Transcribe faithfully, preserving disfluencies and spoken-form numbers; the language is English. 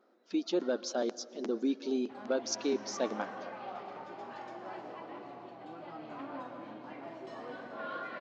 Featured websites in the weekly Webscape segment.